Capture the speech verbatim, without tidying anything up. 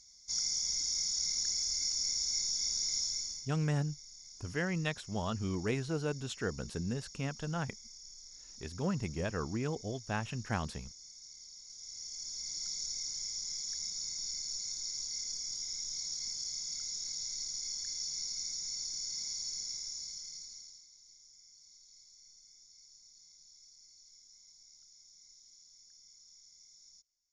Young men, the very next one who raises a disturbance in this camp tonight is going to get a real old-fashioned trouncing.